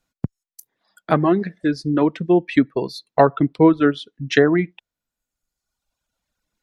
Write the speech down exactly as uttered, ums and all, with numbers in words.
Among his notable pupils are composers Jerry